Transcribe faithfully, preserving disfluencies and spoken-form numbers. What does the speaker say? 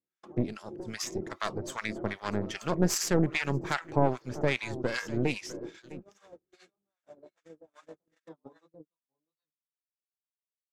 being optimistic about the twenty twenty-one engine. Not necessarily being on par with Mercedes, but at least.